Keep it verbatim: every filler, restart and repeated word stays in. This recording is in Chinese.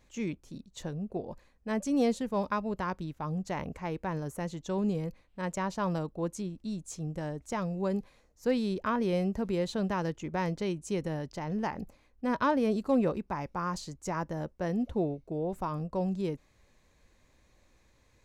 具体成果。那今年适逢阿布达比房展开办了三十周年，那加上了国际疫情的降温，所以阿联特别盛大的举办这一届的展览。那阿联一共有一百八十家的本土国防工业